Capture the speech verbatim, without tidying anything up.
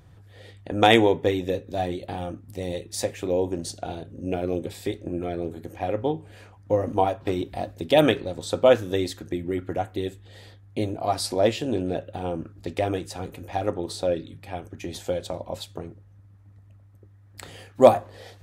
It may well be that they um, their sexual organs are no longer fit and no longer compatible, or it might be at the gamete level. So both of these could be reproductive in isolation, in that um, the gametes aren't compatible, so you can't produce fertile offspring. Right,